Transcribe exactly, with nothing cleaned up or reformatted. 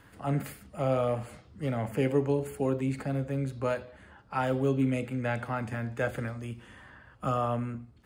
un, uh, you know, favorable for these kind of things, but I will be making that content definitely. Um,